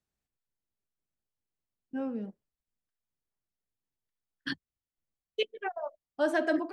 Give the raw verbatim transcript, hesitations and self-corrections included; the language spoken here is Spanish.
Obvio. Sí, pero, o sea, tampoco